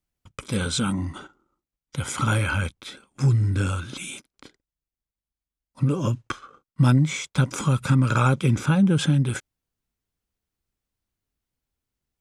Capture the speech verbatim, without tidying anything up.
Der sang der Freiheit Wunderlied. Und ob manch tapferer Kamerad in Feindeshände